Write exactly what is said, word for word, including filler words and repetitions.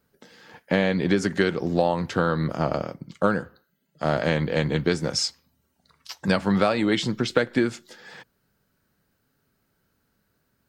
And it is a good long-term uh, earner uh, and, and, and business. Now, from a valuation perspective,